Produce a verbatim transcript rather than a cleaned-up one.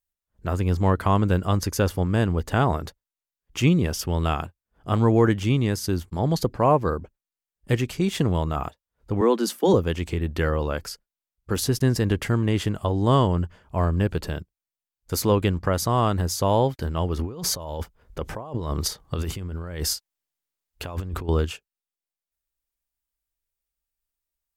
Nothing is more common than unsuccessful men with talent. Genius will not. Unrewarded genius is almost a proverb. Education will not. The world is full of educated derelicts. Persistence and determination alone are omnipotent. The slogan "Press On" has solved and always will solve the problems of the human race. Calvin Coolidge.